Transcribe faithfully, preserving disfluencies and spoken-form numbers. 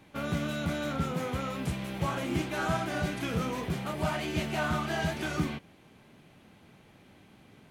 What are you gonna do? What are you gonna do?